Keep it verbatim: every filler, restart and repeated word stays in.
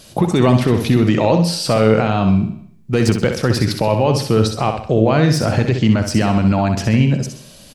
quickly run through a few of the odds. So um, these are Bet three sixty-five odds. First up, always, uh, Hideki Matsuyama nineteen,